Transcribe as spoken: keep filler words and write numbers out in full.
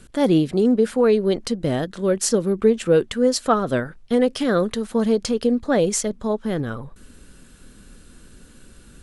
That evening, before he went to bed, Lord Silverbridge wrote to his father an account of what had taken place at Polpenno.